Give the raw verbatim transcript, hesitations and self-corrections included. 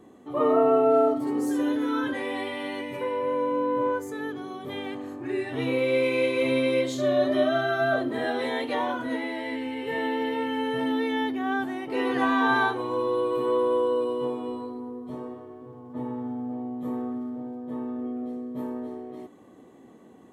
Oh, tout se donner, tout se donner, plus riche de ne rien garder, rien garder que l'amour.